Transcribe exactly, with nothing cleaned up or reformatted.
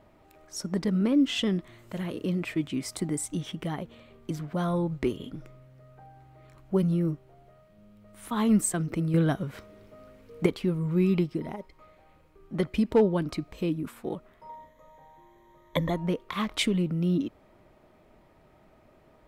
So the dimension that I introduced to this Ikigai is well-being. When you find something you love, that you're really good at, that people want to pay you for, and that they actually need,